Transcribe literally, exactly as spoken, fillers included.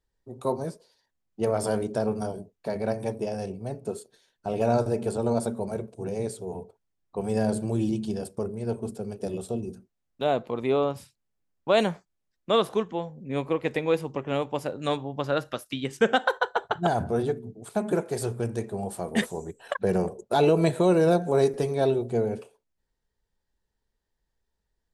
que comes, ya vas a evitar una ca- gran cantidad de alimentos, al grado de que solo vas a comer purés o comidas muy líquidas por miedo justamente a lo sólido. Ah, por Dios. Bueno, no los culpo. Yo creo que tengo eso porque no me puedo pasar, no me puedo pasar las pastillas. Nada, pues yo no creo que eso cuente como fagofobia, pero a lo mejor, ¿verdad? Por ahí tenga algo que ver.